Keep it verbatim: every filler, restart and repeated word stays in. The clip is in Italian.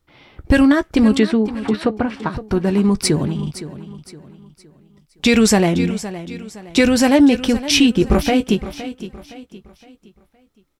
Per un attimo Gesù fu sopraffatto dalle emozioni. Gerusalemme, Gerusalemme che uccidi i profeti,